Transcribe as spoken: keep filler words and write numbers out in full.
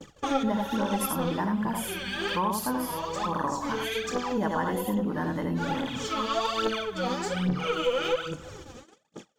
Las flores son blancas, rosas o rojas y aparecen durante el invierno.